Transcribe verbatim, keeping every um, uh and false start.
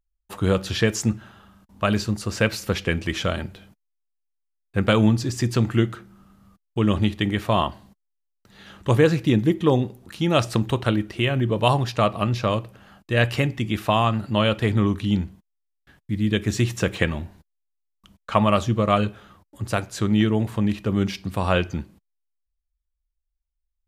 aufgehört zu schätzen, weil es uns so selbstverständlich scheint. Denn bei uns ist sie zum Glück wohl noch nicht in Gefahr. Doch wer sich die Entwicklung Chinas zum totalitären Überwachungsstaat anschaut, der erkennt die Gefahren neuer Technologien, wie die der Gesichtserkennung, Kameras überall und Sanktionierung von nicht erwünschtem Verhalten.